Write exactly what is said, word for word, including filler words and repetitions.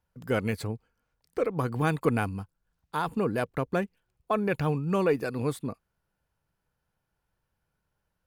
गर्नेछौँ, तर भगवान्को नाममा आफ्नो ल्यापटपलाई अन्य ठाउँ नलैजानुहोस् न।